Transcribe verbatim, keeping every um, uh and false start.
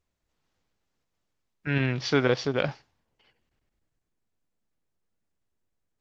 嗯，是的，是的。